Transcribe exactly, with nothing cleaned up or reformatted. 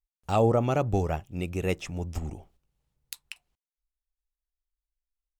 Aora mar Abora nigi rech modhuro.